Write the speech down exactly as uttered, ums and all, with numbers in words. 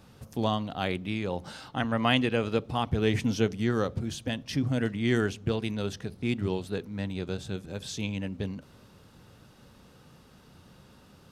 flung ideal. I'm reminded of the populations of Europe who spent two hundred years building those cathedrals that many of us have, have seen and been